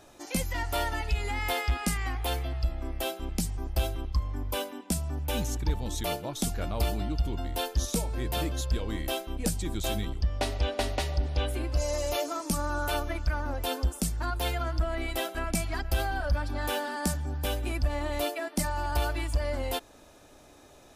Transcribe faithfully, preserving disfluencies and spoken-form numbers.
Inscrevam-se no nosso canal no YouTube, só Remix Piauí, e ative o sininho. Se derramava em prantos, a fila doida eu troquei, já tô gostando. E bem que eu te avisei.